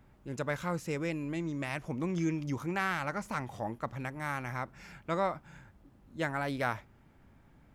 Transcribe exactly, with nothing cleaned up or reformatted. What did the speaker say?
ยังจะไปเข้าเซเว่นไม่มีแมสผมต้องยืนอยู่ข้างหน้าแล้วก็สั่งของกับพนักงานนะครับแล้วก็อย่างอะไรอีกอะ